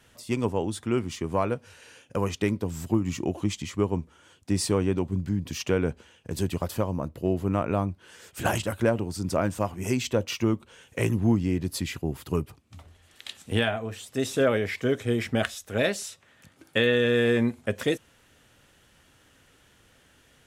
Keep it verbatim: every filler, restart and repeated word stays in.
Jünger war ausgelöwische Walle, aber ich denke, da würde ich auch richtig schwören, das Jahr jeder auf den Bühne zu stellen. Er sollte gerade fertig an Proben nicht lang. Vielleicht erklärt er uns einfach, wie heißt das Stück, und wo jeder sich ruft drüber. Ja, aus diesem Stück heißt mehr Stress. Und es